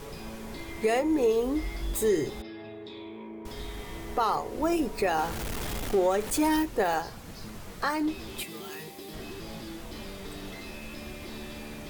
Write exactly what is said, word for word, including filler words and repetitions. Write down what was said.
人民子保卫着国家的安全。